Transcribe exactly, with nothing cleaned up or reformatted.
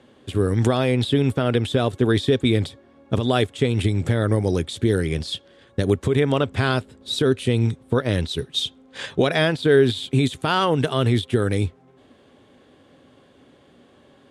his room, Ryan soon found himself the recipient of a life-changing paranormal experience that would put him on a path searching for answers. What answers he's found on his journey